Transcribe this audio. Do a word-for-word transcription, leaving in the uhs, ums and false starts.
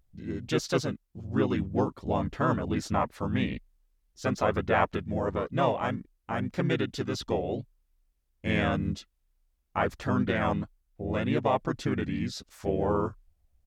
it just doesn't really work long-term, at least not for me, since I've adapted more of a, no, I'm I'm committed to this goal, and I've turned down plenty of opportunities for